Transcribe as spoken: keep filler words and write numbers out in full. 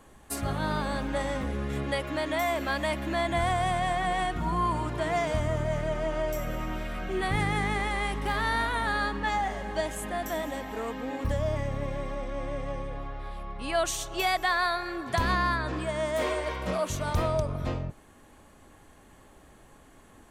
Nek me nema, nek me ne bude, neka me bez tebe ne probude. Još jedan dan je prošao,